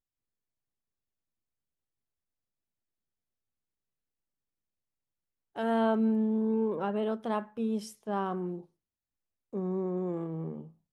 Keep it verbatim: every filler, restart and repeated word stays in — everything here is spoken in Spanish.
Am, a ver, otra pista. Mm,